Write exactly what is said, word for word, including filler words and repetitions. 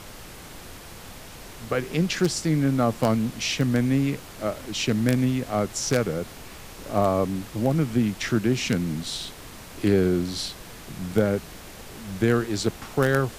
But interesting enough, on Shemini, uh, Shemini Atzeret, um, one of the traditions is that there is a prayer